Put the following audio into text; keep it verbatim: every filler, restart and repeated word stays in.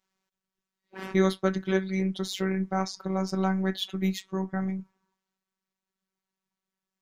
He was particularly interested in Pascal as a language to teach programming.